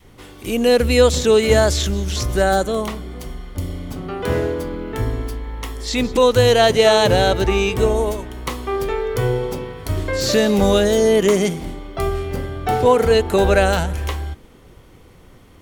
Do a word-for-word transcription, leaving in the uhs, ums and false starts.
y nervioso y asustado, sin poder hallar abrigo, se muere por recobrar